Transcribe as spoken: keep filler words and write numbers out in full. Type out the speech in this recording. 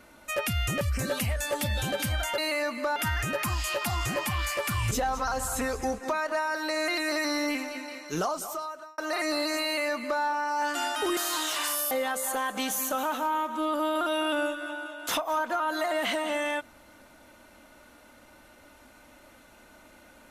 जवा से ऊपर ले लौसले बा या शादी सब फरले है।